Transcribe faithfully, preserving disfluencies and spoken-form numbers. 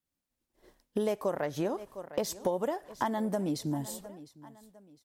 L'ecoregió és pobra en endemismes.